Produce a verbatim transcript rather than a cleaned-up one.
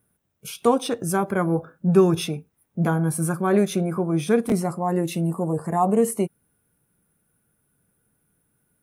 što će zapravo doći danas, zahvaljujući njihovoj žrtvi, zahvaljujući njihovoj hrabrosti.